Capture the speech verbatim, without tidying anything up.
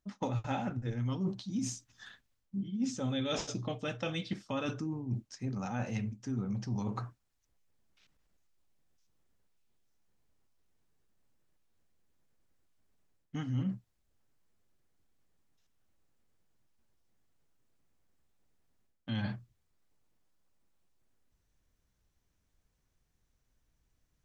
Porrada, é maluquice. Isso, é um negócio completamente fora do, sei lá, é muito, é muito louco. Uhum. É.